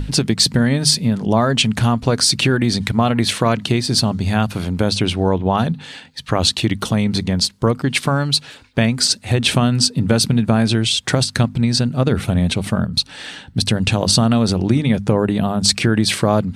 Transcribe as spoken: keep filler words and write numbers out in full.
of experience in large and complex securities and commodities fraud cases on behalf of investors worldwide. He's prosecuted claims against brokerage firms, banks, hedge funds, investment advisors, trust companies, and other financial firms. Mister Intellisano is a leading authority on securities fraud and